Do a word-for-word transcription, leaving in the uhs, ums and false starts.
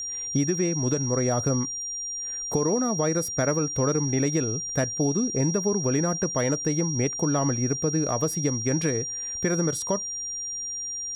இதுவே முதன்முறையாகும். Corona virus பரவல் தொடரும் நிலையில் தற்போது எந்தவொரு வெளிநாட்டு பயணத்தையும் மேற்கொள்ளாமல் இருப்பது அவசியம் என்று பிரதமர் ஸ்காட்